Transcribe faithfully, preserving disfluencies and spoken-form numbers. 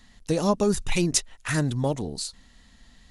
They are both paint and models.